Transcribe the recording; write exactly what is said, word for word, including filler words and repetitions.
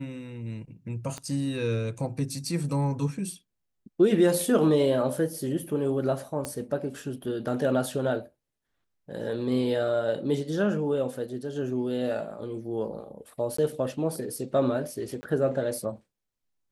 Hmm, une partie euh, compétitive dans Dofus? Oui, bien sûr, mais en fait, c'est juste au niveau de la France, c'est pas quelque chose de- d'international. Euh, mais euh, mais j'ai déjà joué, en fait, j'ai déjà joué euh, au niveau euh, français. Franchement, c'est c'est pas mal, c'est c'est très intéressant.